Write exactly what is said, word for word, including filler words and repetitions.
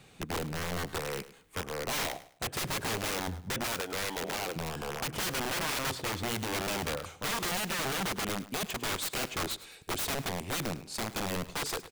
It'd be a normal day for her at all. A typical one, but not a normal one. A normal one. Kevin, what do our listeners need to remember? Well, they need to remember that in each of our sketches, there's something hidden, something implicit.